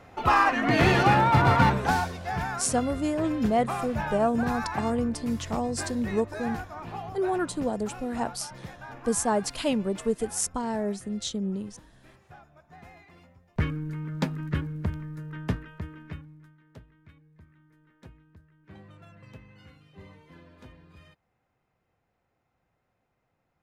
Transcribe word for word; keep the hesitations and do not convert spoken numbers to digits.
Somerville, Medford, Belmont, Arlington, Charleston, Brooklyn, and one or two others perhaps, besides Cambridge with its spires and chimneys.